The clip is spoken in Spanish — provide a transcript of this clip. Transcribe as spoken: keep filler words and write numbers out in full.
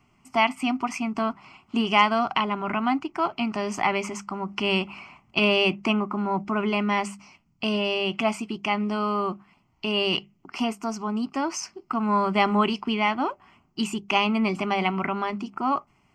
estar cien por ciento ligado al amor romántico, entonces a veces como que eh, tengo como problemas eh, clasificando eh, gestos bonitos como de amor y cuidado, y si caen en el tema del amor romántico,